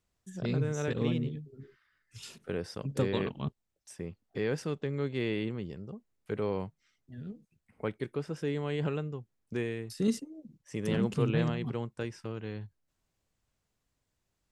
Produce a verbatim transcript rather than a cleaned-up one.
Van a Sí, tener a la según yo. clínica. Pero eso, Un toco eh, nomás. sí. Eh, eso tengo que irme yendo. Pero ¿Ya? cualquier cosa seguimos ahí hablando. De Sí, sí, si tenía algún tranqui, no hay problema ahí, drama. preguntáis sobre.